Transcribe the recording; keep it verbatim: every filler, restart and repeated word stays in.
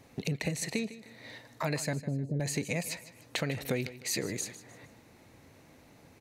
intensity on the Samsung Galaxy S twenty-three series.